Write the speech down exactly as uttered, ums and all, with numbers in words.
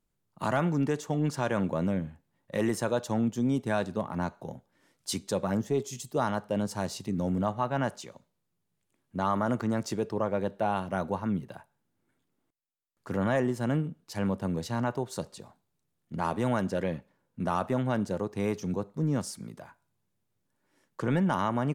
아람 군대 총사령관을 엘리사가 정중히 대하지도 않았고 직접 안수해 주지도 않았다는 사실이 너무나 화가 났지요. 나아만은 그냥 집에 돌아가겠다라고 합니다. 그러나 엘리사는 잘못한 것이 하나도 없었죠. 나병 환자를 나병 환자로 대해준 것뿐이었습니다. 그러면 나아만이